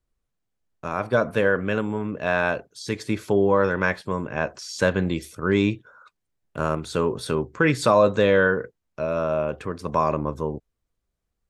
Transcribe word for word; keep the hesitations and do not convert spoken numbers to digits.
Uh, I've got their minimum at sixty-four, their maximum at seventy-three. Um, so so pretty solid there uh, towards the bottom of the